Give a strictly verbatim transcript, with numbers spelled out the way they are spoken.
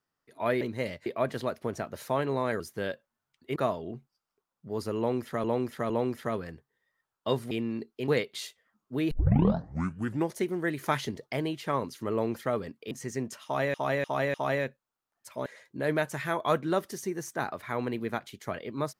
I am here. I'd just like to point out the final eye was that in goal was a long throw, long throw, long throw in, of in in which we we've not even really fashioned any chance from a long throw in. It's his entire higher higher higher time. No matter how, I'd love to see the stat of how many we've actually tried. It must